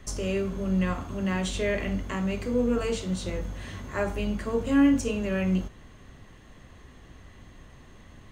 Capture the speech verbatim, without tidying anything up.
who now, who now share an amicable relationship have been co-parenting their